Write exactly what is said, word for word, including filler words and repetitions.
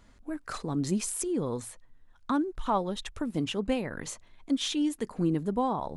We're clumsy seals, unpolished provincial bears, and she's the queen of the ball.